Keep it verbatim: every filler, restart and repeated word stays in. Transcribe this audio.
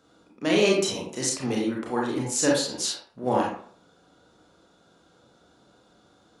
May eighteenth, this committee reported in substance, one.